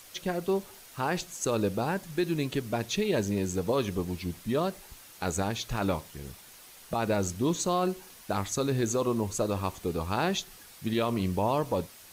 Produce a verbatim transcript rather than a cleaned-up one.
کرد و هشت سال بعد بدون اینکه بچه‌ای از این ازدواج به وجود بیاد ازش طلاق گرفت. بعد از دو سال در سال هزار و نهصد و هفتاد و هشت ویلیام این بار با